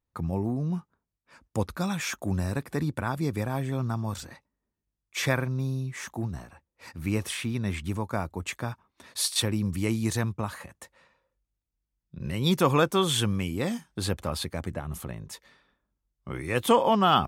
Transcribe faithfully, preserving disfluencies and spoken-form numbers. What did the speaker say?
k molům, potkala škuner, který právě vyrážel na moře. Černý škuner, větší než divoká kočka, s celým vějířem plachet. Není tohleto zmije? Zeptal se kapitán Flint. Je to ona,